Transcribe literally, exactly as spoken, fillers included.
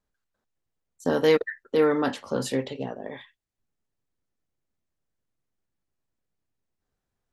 So they were they were much closer together.